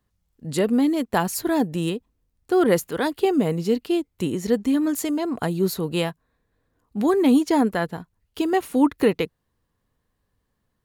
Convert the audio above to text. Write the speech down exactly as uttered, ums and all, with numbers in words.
جب میں نے تاثرات دیے تو ریستوراں کے مینیجر کے تیز ردعمل سے میں مایوس ہو گیا۔ وہ نہیں جانتا تھا کہ میں فوڈ کریٹک